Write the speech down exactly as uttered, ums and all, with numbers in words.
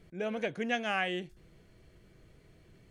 เรื่องมันเกิดขึ้นยังไง